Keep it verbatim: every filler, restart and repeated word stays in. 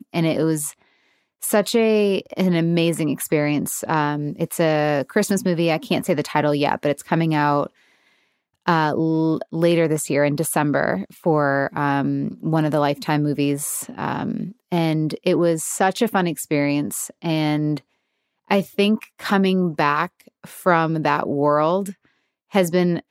And it was such a an amazing experience. Um, it's a Christmas movie. I can't say the title yet, but it's coming out uh, l- later this year in December for um, one of the Lifetime movies. Um, and it was such a fun experience. And I think coming back from that world has been